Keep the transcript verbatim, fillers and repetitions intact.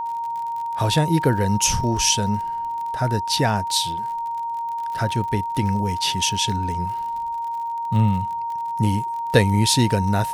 好像一个人出生，他的价值他就被定位其实是零。嗯，你等于是一个 nothing，